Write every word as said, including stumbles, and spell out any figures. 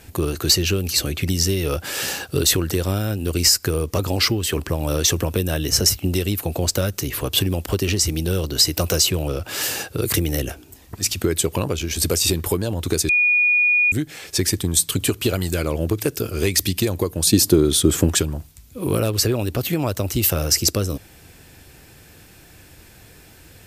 que, que ces jeunes qui sont utilisés euh, sur le terrain ne risquent pas grand-chose sur le plan, euh, sur le plan pénal. Et ça, c'est une dérive qu'on constate. Et il faut absolument protéger ces mineurs de ces tentations euh, euh, criminelles. Et ce qui peut être surprenant, parce que je ne sais pas si c'est une première, mais en tout cas c'est vu, c'est que c'est une structure pyramidale. Alors on peut peut-être réexpliquer en quoi consiste ce fonctionnement. Voilà, vous savez, on est particulièrement attentif à ce qui se passe dans